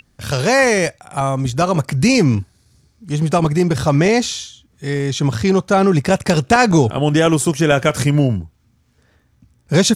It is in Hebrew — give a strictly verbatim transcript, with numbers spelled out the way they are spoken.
אחרי המשדר המקדים, יש משדר מקדים בחמש, שמכין אותנו לקראת קרטגו. המונדיאל הוא סוג של להקת חימום. רשת